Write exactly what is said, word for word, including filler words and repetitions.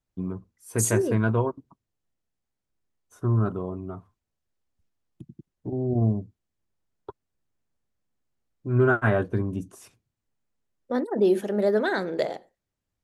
Se c'è, sei Sì, una donna, sono una donna. Uh, non hai altri indizi. ma no, devi farmi le domande.